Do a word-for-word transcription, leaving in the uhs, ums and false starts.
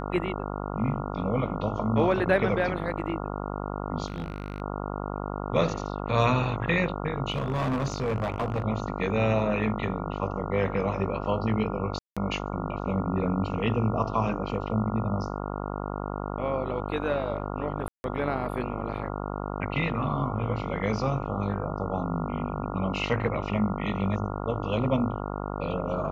جديده. امم انا بقول لك متوقع منه هو اللي اكتر من دايما كده بيعمل حاجه بكتير. جديده. مظبوط. بس فخير خير ان شاء الله. انا بس بحضر نفسي كده، يمكن الفتره الجايه كده الواحد يبقى فاضي ويقدر يروح السينما يشوف الافلام الجديده، لان في العيد الاضحى هيبقى في افلام جديده نازله. اه لو كده نروح نتفرج لنا على فيلم ولا حاجه. اكيد اه هيبقى في الاجازه، فهيبقى طبعا انا مش فاكر افلام ايه اللي نازل بالظبط، غالبا آه